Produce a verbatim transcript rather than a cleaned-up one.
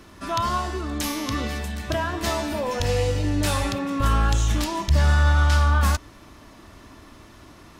Pra não morrer e não me machucar.